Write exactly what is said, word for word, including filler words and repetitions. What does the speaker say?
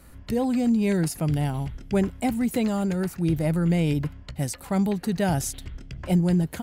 billion years from now, when everything on Earth we've ever made has crumbled to dust, and when the